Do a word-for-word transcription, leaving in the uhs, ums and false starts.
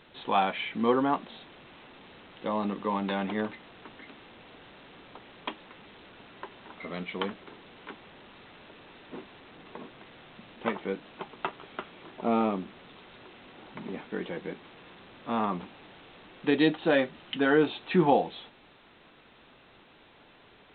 slash motor mounts. They'll end up going down here eventually. Tight fit. Um, yeah, very tight fit. Um, they did say there is two holes.